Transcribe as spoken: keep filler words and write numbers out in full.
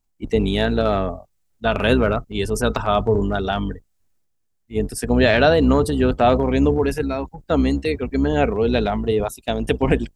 y tenía la, la red, ¿verdad? Y eso se atajaba por un alambre. Y entonces como ya era de noche, yo estaba corriendo por ese lado, justamente creo que me agarró el alambre y básicamente por el